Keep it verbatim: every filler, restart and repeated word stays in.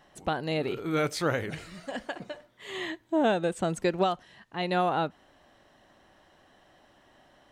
Spontaneity. That's right. Oh, that sounds good. Well, I know uh,